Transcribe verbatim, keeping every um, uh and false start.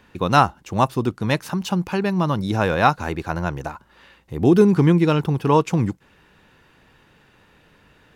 이거나 종합소득금액 삼천팔백만 원 이하여야 가입이 가능합니다. 모든 금융기관을 통틀어 총 육